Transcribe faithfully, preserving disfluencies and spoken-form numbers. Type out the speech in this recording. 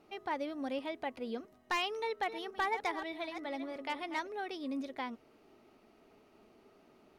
பதிவு முறைகள் பற்றியும் பயன்கள் பற்றியும் பல தகவல்களையும் வழங்குவதற்காக நம்மளோடு இணைஞ்சிருக்காங்க.